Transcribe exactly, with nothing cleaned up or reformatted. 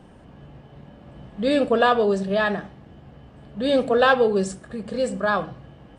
doing collab with Rihanna, doing collab with Chris Brown.